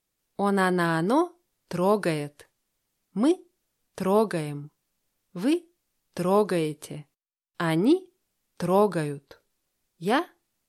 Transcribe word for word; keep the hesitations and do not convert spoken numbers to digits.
Он, она, оно трогает. Мы трогаем. Вы трогаете. Они трогают. Я